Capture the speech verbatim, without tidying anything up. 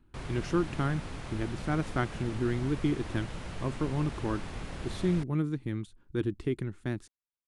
In a short time he had the satisfaction of hearing Lippy attempt, of her own accord, to sing one of the hymns that had taken her fancy.